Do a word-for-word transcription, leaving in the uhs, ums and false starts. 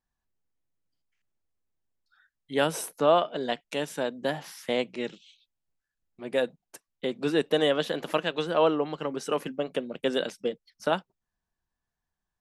يا اسطى لاكاسا ده فاجر بجد. الجزء التاني يا باشا، انت فاكر الجزء الاول اللي هم كانوا بيسرقوا في البنك المركزي الاسباني صح؟